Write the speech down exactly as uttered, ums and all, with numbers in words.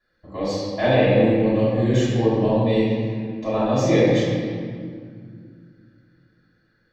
Az elején úgy mondom hőskorban még talán azért is